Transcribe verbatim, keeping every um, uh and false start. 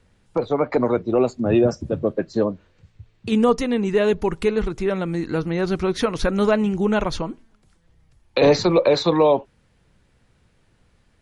persona que nos retiró las medidas de protección. ¿Y no tienen idea de por qué les retiran la, las medidas de protección? O sea, ¿no dan ninguna razón? Eso, eso lo